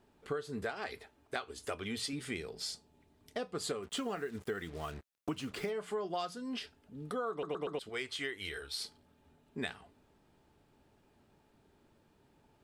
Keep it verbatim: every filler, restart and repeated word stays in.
person died. That was W C Fields. Episode two hundred thirty-one. Would you care for a lozenge? Gurgle, gurgle, wait your ears. Now.